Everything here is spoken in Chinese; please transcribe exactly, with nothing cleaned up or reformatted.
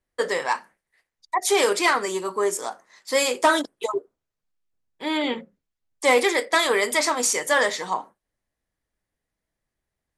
对吧？它却有这样的一个规则，所以当有嗯，对，就是当有人在上面写字儿的时候，